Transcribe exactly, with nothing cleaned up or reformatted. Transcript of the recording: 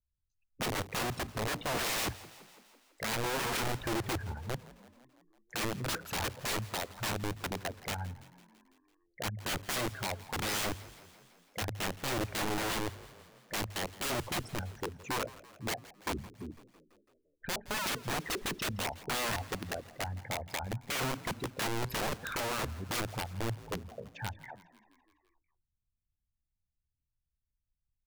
การศึกษาชาการรู้ความถือถือหายการรักษาความปลอดภัยโดยปฏิบัติการการต่อต้านข่าวปลอมการต่อต้านการลวงการต่อต้านโฆษณาเสื่อมเชื่อและอื่นๆทั้งหมดนี้ก็จะบอกว่าปฏิบัติการข่าวสารเป็นกิจกรรมสำคัญในความมั่นคงของชาติครับ